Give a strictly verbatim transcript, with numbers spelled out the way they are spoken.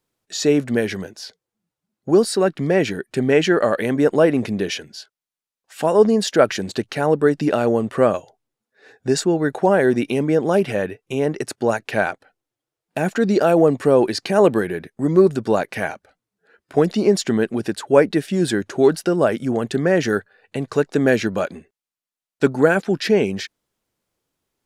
Saved measurements. We'll select Measure to measure our ambient lighting conditions. Follow the instructions to calibrate the i one Pro. This will require the ambient light head and its black cap. After the i one Pro is calibrated, remove the black cap. Point the instrument with its white diffuser towards the light you want to measure and click the Measure button. The graph will change